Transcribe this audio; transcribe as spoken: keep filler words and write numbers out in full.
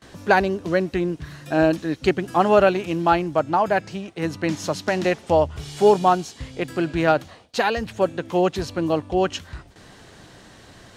Planning went in uh, keeping Anwar Ali in mind, but now that he has been suspended for four months, it will be a challenge for the coach, East Bengal coach.